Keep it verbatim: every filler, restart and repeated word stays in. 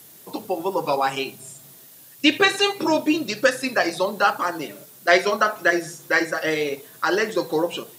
top of all of our heads. The person probing the person that is on that panel, that is on that, that is that is uh, alleged of corruption,